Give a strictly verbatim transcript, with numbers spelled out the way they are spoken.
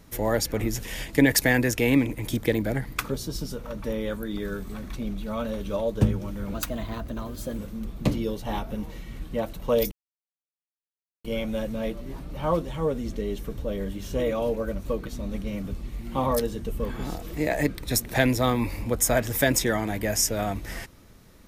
for us, but he's going to expand his game and, and keep getting better. Chris, this is a day every year, your teams, you're on edge all day wondering what's going to happen. All of a sudden deals happen. You have to play a game that night. How are, how are these days for players? You say, oh, we're going to focus on the game, but how hard is it to focus? Uh, yeah, it just depends on what side of the fence you're on, I guess. Um,